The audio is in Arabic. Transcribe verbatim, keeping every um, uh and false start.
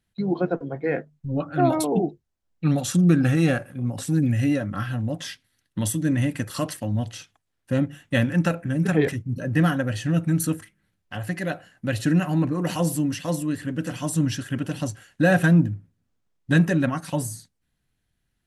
في وغدا بمجال. هو المقصود أوه. المقصود باللي هي المقصود ان هي معاها الماتش. المقصود ان هي كانت خاطفه الماتش. فاهم؟ يعني الانتر دي الانتر حقيقة. كانت متقدمه على برشلونه اتنين صفر. على فكره برشلونه هم بيقولوا حظ ومش حظ ويخرب بيت الحظ ومش يخرب بيت الحظ. لا يا فندم، ده انت اللي معاك حظ.